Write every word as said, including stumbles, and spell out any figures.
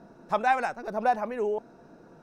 ทำได้ไหมล่ะถ้าเกิดทำได้ทำให้ดู